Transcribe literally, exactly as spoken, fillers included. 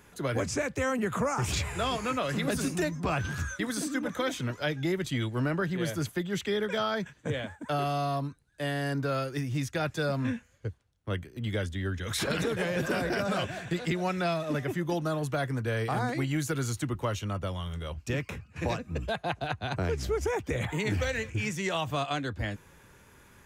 What's him. that there in your crotch? No, no, no. He was That's a, a dick butt. He was a stupid question. I gave it to you. Remember? He yeah. was the figure skater guy. Yeah. Um, and uh, he's got um, like you guys do your jokes. That's okay. It's all right. Go ahead. No, he, he won uh, like a few gold medals back in the day, and right. we used it as a stupid question not that long ago. Dick button. what's, what's that there? He invented easy off uh, underpants.